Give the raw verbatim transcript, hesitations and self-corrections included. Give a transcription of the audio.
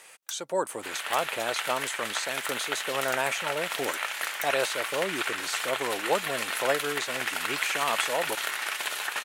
Support for this podcast comes from San Francisco International Airport. At S F O, you can discover award-winning flavors and unique shops all before